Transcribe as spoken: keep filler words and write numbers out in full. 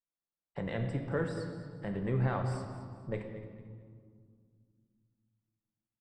An empty purse and a new house make